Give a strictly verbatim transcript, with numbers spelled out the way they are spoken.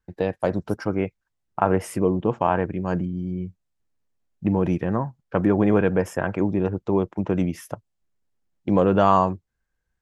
te fai tutto ciò che avresti voluto fare prima di, di morire, no? Capito? Quindi potrebbe essere anche utile sotto quel punto di vista, in modo da